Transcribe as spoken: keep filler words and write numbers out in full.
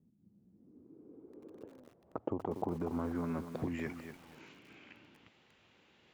Кто такой домовенок Кузя?